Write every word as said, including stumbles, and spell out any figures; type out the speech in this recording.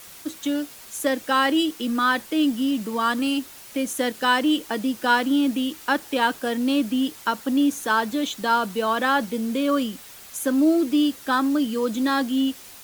च सरकारी इमारतें गी डुआने ते सरकारी अधिकारियें दी हत्या करने दी अपनी साजश दा ब्यौरा दिंदे होई समूह दी कम्म योजना गी